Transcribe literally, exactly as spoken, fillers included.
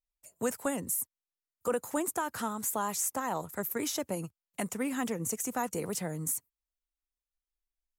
with Quince. Go to quince.com slash style for free shipping and three sixty-five day returns.